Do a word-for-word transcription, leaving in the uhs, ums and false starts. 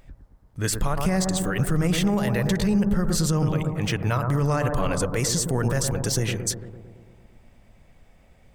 This podcast is for informational and entertainment purposes only and should not be relied upon as a basis for investment decisions.